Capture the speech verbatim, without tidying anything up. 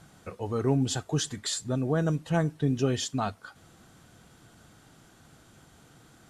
of a room's acoustics than when I'm trying to enjoy a snack.